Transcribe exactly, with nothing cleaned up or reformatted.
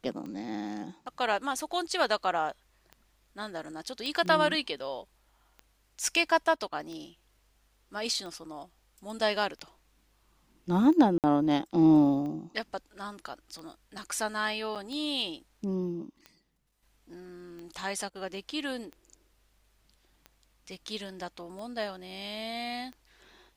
けどね。だからまあそこんちはだからなんだろうな、ちょっと言い方悪うん。いけど、付け方とかにまあ一種のその問題があると。なんなんだろうね。うん。やっぱなんかそのなくさないようにうん。うーん対策ができるんできるんだと思うんだよね。